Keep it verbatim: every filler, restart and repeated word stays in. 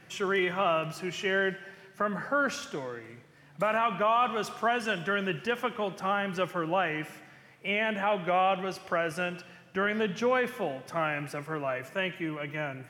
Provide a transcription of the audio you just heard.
Cherie Hubbs, who shared from her story about how God was present during the difficult times of her life and how God was present during the joyful times of her life. Thank you again